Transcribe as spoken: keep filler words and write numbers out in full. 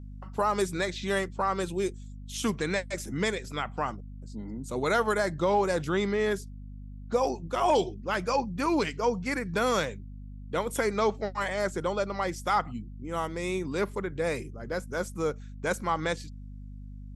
promised. Next year ain't promised. We shoot the next minute's not promised. Mm-hmm. So whatever that goal, that dream is, go, go. Like, go do it. Go get it done. Don't take no for an answer. Don't let nobody stop you. You know what I mean? Live for the day. Like that's that's the that's my message